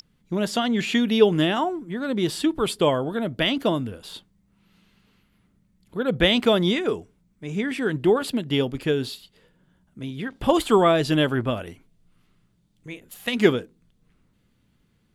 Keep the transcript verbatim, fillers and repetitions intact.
You want to sign your shoe deal now? You're going to be a superstar. We're going to bank on this. We're going to bank on you. I mean, here's your endorsement deal because, I mean, you're posterizing everybody. I mean, think of it.